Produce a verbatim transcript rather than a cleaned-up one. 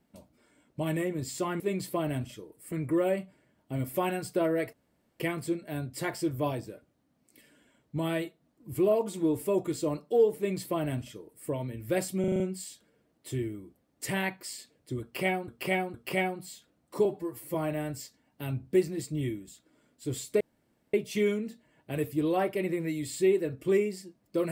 My name is Simon Things Financial. From Gray, I'm a finance director, accountant and tax advisor. My vlogs will focus on all things financial, from investments to tax to account, account, accounts, corporate finance and business news. So stay tuned, and if you like anything that you see, then please